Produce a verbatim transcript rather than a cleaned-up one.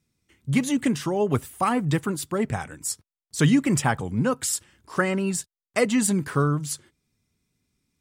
gives you control with five different spray patterns, so you can tackle nooks, crannies, edges, and curves